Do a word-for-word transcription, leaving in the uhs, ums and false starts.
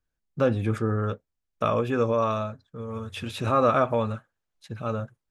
那你就是打游戏的话，就其实其他的爱好呢？其他的。